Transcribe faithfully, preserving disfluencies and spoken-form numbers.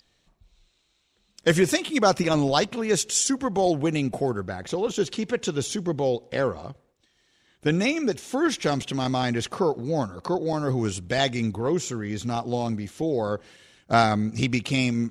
If you're thinking about the unlikeliest Super Bowl winning quarterback, so let's just keep it to the Super Bowl era, the name that first jumps to my mind is Kurt Warner. Kurt Warner, who was bagging groceries not long before um, he became